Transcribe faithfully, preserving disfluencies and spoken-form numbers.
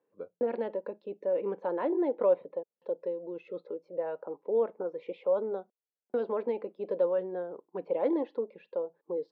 Да. Наверное, это какие-то эмоциональные профиты, что ты будешь чувствовать себя комфортно, защищенно. Возможно, и какие-то довольно материальные штуки, что мы